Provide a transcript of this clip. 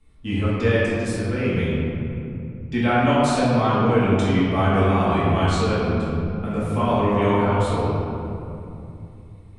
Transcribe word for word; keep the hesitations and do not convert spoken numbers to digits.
You have dared to disobey me. Did I not send my word unto you by Bilali, my servant, and the father of your household?